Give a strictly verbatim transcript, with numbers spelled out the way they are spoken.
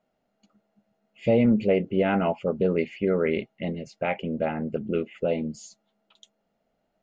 Fame played piano for Billy Fury in his backing band, the Blue Flames.